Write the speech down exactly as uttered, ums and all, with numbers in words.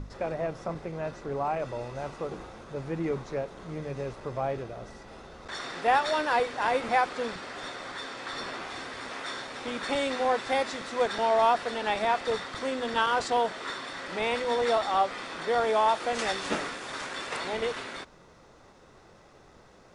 It's got to have something that's reliable, and that's what the VideoJet unit has provided us. That one, I, I'd have to be paying more attention to it more often, and I have to clean the nozzle manually uh, very often, and, and it